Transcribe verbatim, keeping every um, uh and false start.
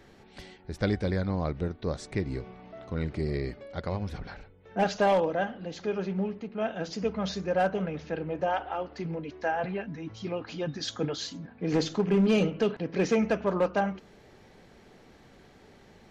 Está el italiano Alberto Ascherio, con el que acabamos de hablar. Hasta ahora, la esclerosis múltiple ha sido considerada una enfermedad autoinmunitaria de etiología desconocida. El descubrimiento representa, por lo tanto,